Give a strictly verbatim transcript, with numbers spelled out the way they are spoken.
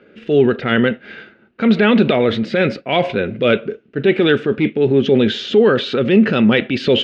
full retirement comes down to dollars and cents often, but particularly for people whose only source of income might be Social